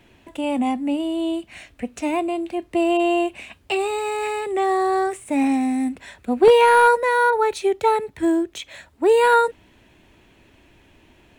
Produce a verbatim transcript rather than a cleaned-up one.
Looking at me, pretending to be innocent, but we all know what you done, Pooch. We all